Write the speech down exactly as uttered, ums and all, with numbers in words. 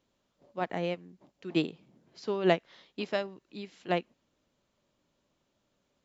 what I am today. So like if I if like